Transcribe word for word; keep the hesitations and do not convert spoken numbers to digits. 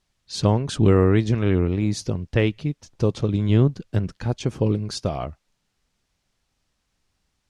Songs were originally released on "Take It", "Totally Nude", and "Catch a Falling Star".